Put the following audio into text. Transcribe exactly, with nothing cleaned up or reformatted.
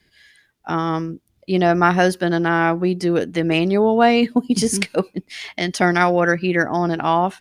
Um, you know, my husband and I, we do it the manual way. We Mhm. just go and turn our water heater on and off.